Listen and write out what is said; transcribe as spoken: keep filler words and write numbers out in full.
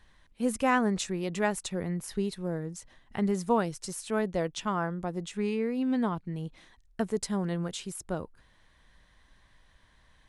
His gallantry addressed her in sweet words, and his voice destroyed their charm by the dreary monotony of the tone in which he spoke.